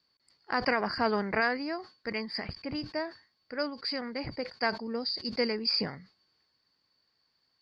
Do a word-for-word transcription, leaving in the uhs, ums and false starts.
Ha trabajado en radio, prensa escrita, producción de espectáculos y televisión.